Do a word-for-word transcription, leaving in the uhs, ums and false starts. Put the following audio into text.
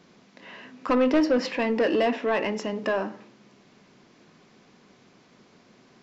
Commuters were stranded left, right and centre.